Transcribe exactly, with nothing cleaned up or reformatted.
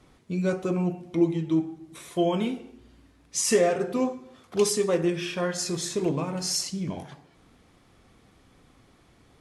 engatando no plug do fone, certo? Você vai deixar seu celular assim, ó.